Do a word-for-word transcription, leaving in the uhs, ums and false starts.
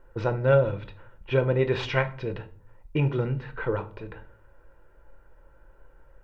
was unnerved, Germany distracted, England corrupted.